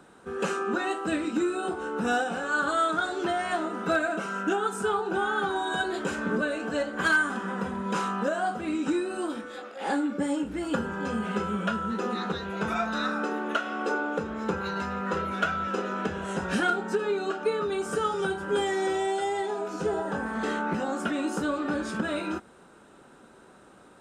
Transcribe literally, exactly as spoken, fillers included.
With you, I never lost someone the way that I love you, and baby. How do you give me so much pleasure, cause me so much pain?